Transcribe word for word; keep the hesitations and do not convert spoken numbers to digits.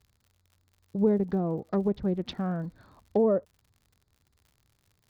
where to go or which way to turn, or